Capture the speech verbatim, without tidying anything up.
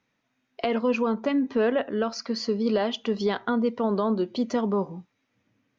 Elle rejoint Temple lorsque ce village devient indépendant de Peterborough.